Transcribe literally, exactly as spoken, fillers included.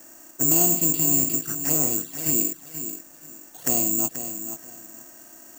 The man continued to prepare his tea, saying nothing.